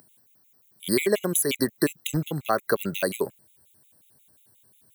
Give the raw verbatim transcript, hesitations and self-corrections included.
ஏளனம் செய்திட்டு இன்பம் பார்க்க வந்தாயோ?